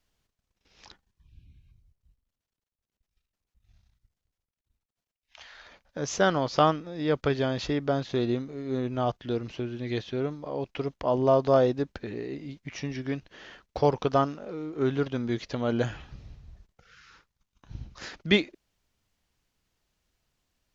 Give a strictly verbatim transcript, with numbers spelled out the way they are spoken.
E, sen olsan yapacağın şeyi ben söyleyeyim. Önüne atlıyorum, sözünü kesiyorum. Oturup Allah'a dua edip e, üçüncü gün korkudan e, ölürdüm büyük ihtimalle. Bir